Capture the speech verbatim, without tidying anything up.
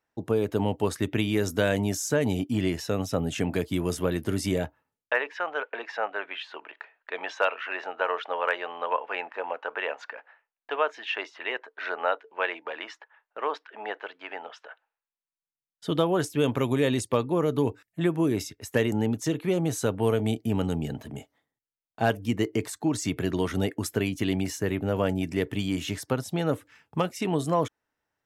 Поэтому после приезда они с Саней, или Сан Санычем, как его звали друзья, Александр Александрович Зубрик, комиссар железнодорожного районного военкомата Брянска, двадцать шесть лет, женат, волейболист, рост метр девяносто. С удовольствием прогулялись по городу, любуясь старинными церквями, соборами и монументами. От гида экскурсий, предложенной устроителями соревнований для приезжих спортсменов, Максим узнал,